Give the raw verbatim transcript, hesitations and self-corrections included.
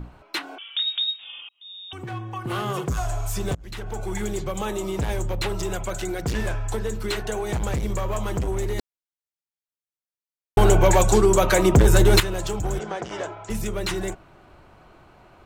Sina pite poko uni bamani ninayo babonje na parking ajila content creator we ama imba wama njowere ono babakuru bakanipeza yose na jombo imagira hizi banjine